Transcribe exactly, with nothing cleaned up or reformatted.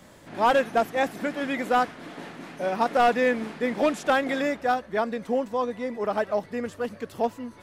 Gerade das erste Viertel, wie gesagt, hat da den, den Grundstein gelegt. Ja. Wir haben den Ton vorgegeben oder halt auch dementsprechend getroffen.